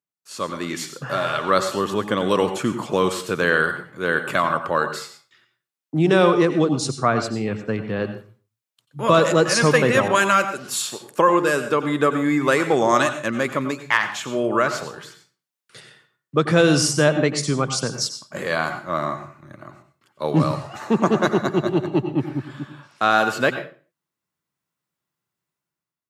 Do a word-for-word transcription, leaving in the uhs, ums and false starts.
some of these uh, wrestlers looking a little too close to their their counterparts. You know, it wouldn't surprise me if they did. Well, but and, let's and hope if they, they did, don't. Why not throw the W W E label on it and make them the actual wrestlers? Because that makes too much sense. Yeah, uh, you know. Oh well. uh, this next.